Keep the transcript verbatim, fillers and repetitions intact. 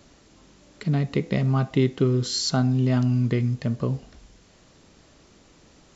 Can I Take The M R T to San Lian Deng Temple?